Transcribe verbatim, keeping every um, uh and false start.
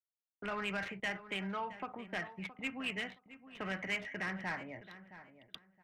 La universitat té nou facultats distribuïdes sobre tres grans àrees.